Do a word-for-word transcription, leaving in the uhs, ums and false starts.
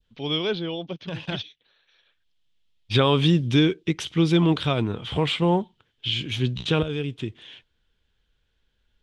Pour de vrai, j'ai vraiment pas tout compris. J'ai envie de exploser mon crâne. Franchement, je, je vais te dire la vérité.